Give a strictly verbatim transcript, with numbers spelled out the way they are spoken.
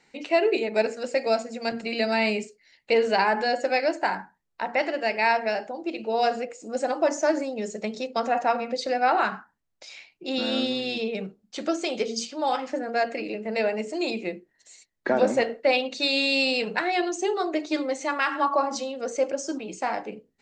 E quero ir. Agora, se você gosta de uma trilha mais pesada, você vai gostar. A Pedra da Gávea ela é tão perigosa que você não pode ir sozinho, você tem que contratar alguém pra te levar lá. Ah, E, tipo assim, tem gente que morre fazendo a trilha, entendeu? É nesse nível. caramba. Você tem que. Ah, eu não sei o nome daquilo, mas você amarra uma cordinha em você pra subir, sabe?